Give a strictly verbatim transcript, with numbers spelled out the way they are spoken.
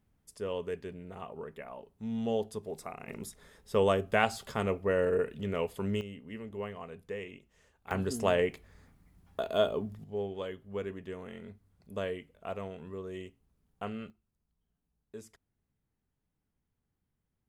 still, they did not work out multiple times. So like that's kind of where, you know, for me, even going on a date, I'm just mm-hmm. like, uh, well, like, what are we doing? Like, I don't really, I'm, it's